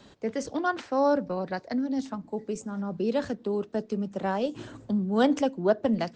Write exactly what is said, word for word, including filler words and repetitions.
Dit is onaanvaarbaar dat inwoners van Koppies na naburige dorpe toe moet ry om moontlik hopelik